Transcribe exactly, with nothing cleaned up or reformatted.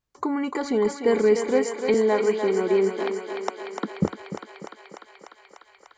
Comunicaciones terrestres en la región oriental.